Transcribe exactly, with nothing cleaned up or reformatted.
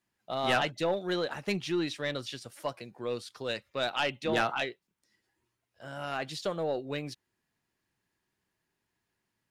Uh, yeah. I don't really. I think Julius Randle's just a fucking gross click, but I don't. Yeah. I uh, I just don't know what wings.